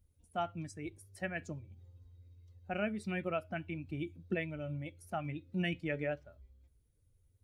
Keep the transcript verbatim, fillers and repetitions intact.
सात में से छह मैचों में रवि बिश्नोई को राजस्थान टीम की प्लेइंग इलेवन में शामिल नहीं किया गया था।